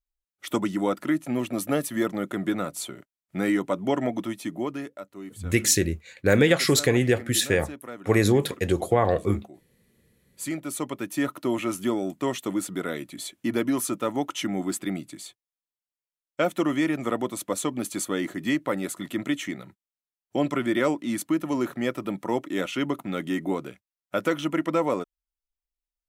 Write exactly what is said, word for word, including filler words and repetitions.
Чтобы его открыть, нужно знать верную комбинацию. На ее подбор могут уйти годы, а то и вся... D'exceller. La meilleure chose qu'un leader puisse faire pour les autres est de croire en eux. Синтез опыта тех, кто уже сделал то, что вы собираетесь, и добился того, к чему вы стремитесь. Автор уверен в работоспособности своих идей по нескольким причинам. Он проверял и испытывал их методом проб и ошибок многие годы, а также преподавал